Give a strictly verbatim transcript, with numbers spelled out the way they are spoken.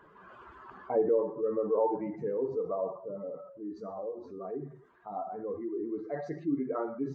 I don't remember all the details about uh, Rizal's life. Uh, I know he, he was executed on this